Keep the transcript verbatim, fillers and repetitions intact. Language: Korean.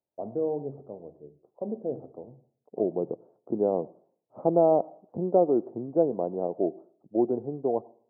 완벽에 가까운 것 같아요. 컴퓨터에 가까운. 오 맞아. 그냥 하나 생각을 굉장히 많이 하고 모든 행동을